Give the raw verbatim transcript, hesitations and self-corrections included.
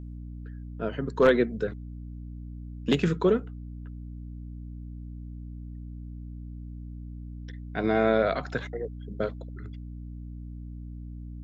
انا بحب الكوره جدا. ليكي في الكوره؟ انا اكتر حاجه بحبها الكوره.